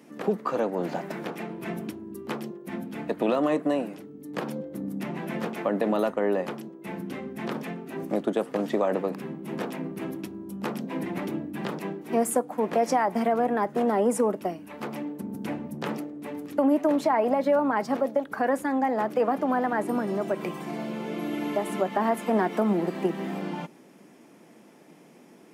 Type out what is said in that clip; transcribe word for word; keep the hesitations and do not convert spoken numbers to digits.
खूप खरं बोलतात, हे तुला माहित नाहीये, पण ते मला कळलंय. मी तुझ्या फोनची वाट बघेन. हे असं खोट्याच्या आधारावर नाती नाही जोडताय. तुम्ही तुमच्या आईला जेव्हा माझ्याबद्दल खरं सांगाल ना, तेव्हा तुम्हाला माझं म्हणणं पटेल. त्या स्वतःच हे नातं मोडतील.